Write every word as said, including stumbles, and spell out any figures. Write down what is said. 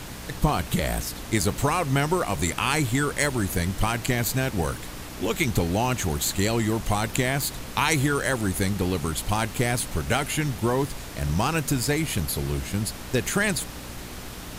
Podcast is a proud member of the I Hear Everything Podcast Network. Looking to launch or scale your podcast? I Hear Everything delivers podcast production, growth, and monetization solutions that transform